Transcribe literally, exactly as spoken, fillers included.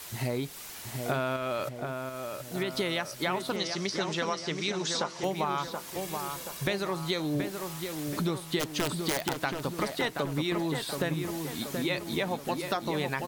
Hej. Hej, uh, uh, viete, ja, ja osobne si myslím, že vlastne vírus sa chová bez rozdielu, kto ste, čo ste a takto. Proste je to vírus, ten, je, jeho podstatou je na